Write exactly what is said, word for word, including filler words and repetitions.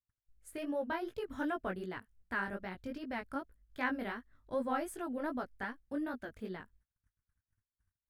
ସେ ମୋବାଇଲଟି ଭଲ ପଡ଼ିଲା, ତା'ର ବ୍ୟାଟେରୀ ବ୍ୟାକଅପ୍, କ୍ୟାମେରା ଓ ଭଏସ୍‌ର ଗୁଣବତ୍ତା ଉନ୍ନତ ଥିଲା ।